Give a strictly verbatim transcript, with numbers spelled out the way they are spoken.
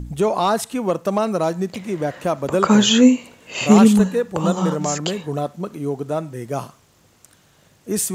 जो आज की वर्तमान राजनीति की व्याख्या बदल कर राष्ट्र के पुनर्निर्माण में गुणात्मक योगदान देगा। इस